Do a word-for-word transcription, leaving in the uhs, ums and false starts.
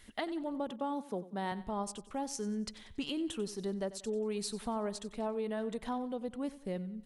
anyone but a Barthorpe man, past or present, be interested in that story so far as to carry an old account of it with him?